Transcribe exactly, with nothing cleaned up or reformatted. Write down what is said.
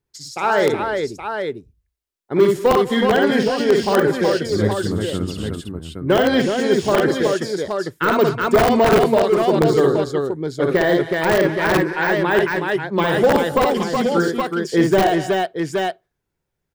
Society. Society. I mean, fuck, dude, none of this shit is hard to fix. None of this shit is hard to fix. I'm a dumb motherfucker from Missouri. Okay? Okay. I am, I am, I am, my, my, my whole fucking secret is that, is that, is that,